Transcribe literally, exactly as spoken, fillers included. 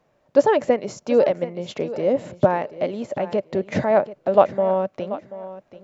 to some extent it's still administrative but at least I get to try out a lot more thing